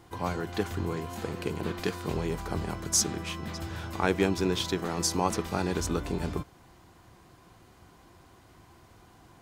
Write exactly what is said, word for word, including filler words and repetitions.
require a different way of thinking and a different way of coming up with solutions. I B M's initiative around Smarter Planet is looking at